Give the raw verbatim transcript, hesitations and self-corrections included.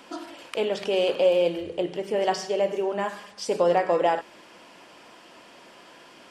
en los que el, el precio de la silla de la tribuna se podrá cobrar.